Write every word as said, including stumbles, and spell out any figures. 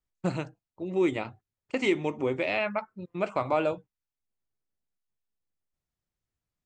Cũng vui nhỉ. Thế thì một buổi vẽ mất mất khoảng bao lâu?